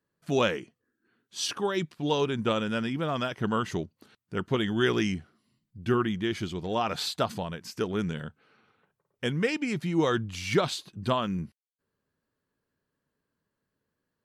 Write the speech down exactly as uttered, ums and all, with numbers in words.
way. Scraped, blowed, and done. And then even on that commercial, they're putting really dirty dishes with a lot of stuff on it still in there. And maybe if you are just done